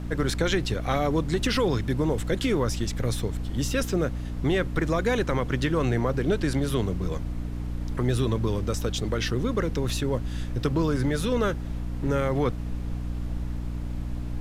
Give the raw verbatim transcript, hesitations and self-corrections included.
Я говорю, скажите, а вот для тяжелых бегунов какие у вас есть кроссовки? Естественно, мне предлагали там определенные модели, но это из Мизуно было. У Мизуно было достаточно большой выбор этого всего. Это было из Мизуно, вот.